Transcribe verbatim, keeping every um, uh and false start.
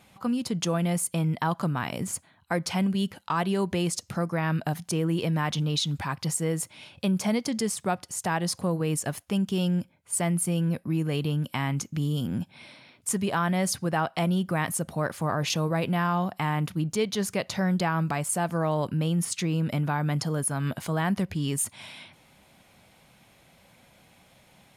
welcome you to join us in Alchemize, our ten-week audio-based program of daily imagination practices intended to disrupt status quo ways of thinking, sensing, relating, and being. To be honest, without any grant support for our show right now, and we did just get turned down by several mainstream environmentalism philanthropies,